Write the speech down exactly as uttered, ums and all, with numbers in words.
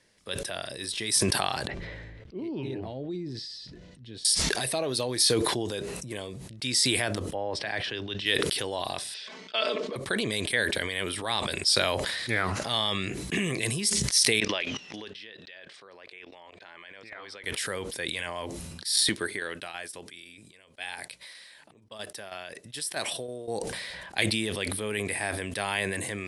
but uh, is Jason Todd. It, it always just, I thought it was always so cool that, you know, D C had the balls to actually legit kill off a, a pretty main character. I mean, it was Robin. So, yeah. Um, and he's stayed like legit dead for like a long time. I know it's yeah. always like a trope that, you know, a superhero dies, they'll be, you know, back. But uh, just that whole idea of like voting to have him die and then him